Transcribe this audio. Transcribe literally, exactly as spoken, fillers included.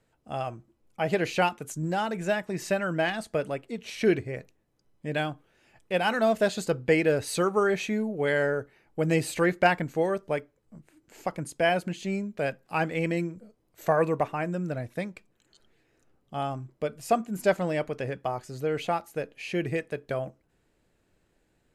Um, I hit a shot that's not exactly center mass, but like it should hit, you know? And I don't know if that's just a beta server issue where when they strafe back and forth, like fucking spaz machine, that I'm aiming farther behind them than I think. Um, but something's definitely up with the hitboxes. There are shots that should hit that don't.